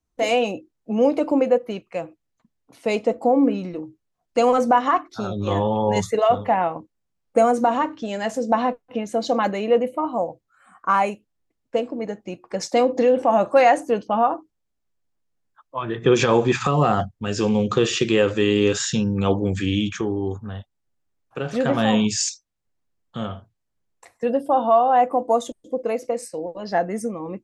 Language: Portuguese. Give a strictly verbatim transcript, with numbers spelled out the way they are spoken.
Tem muita comida típica feita com milho. Tem umas Ah, barraquinhas nesse nossa. local. Tem umas barraquinhas. Nessas barraquinhas são chamadas Ilha de Forró. Aí tem comida típica. Tem o trio de forró. Conhece o trio de forró? Olha, eu já ouvi falar, mas eu nunca cheguei a ver assim algum vídeo, né? Pra Trio ficar de forró. mais. Ah, Trio de forró é composto por três pessoas, já diz o nome.